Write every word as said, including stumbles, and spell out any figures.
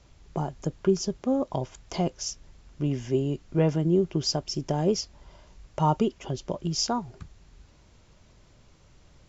but the principle of tax revenue to subsidise public transport is sound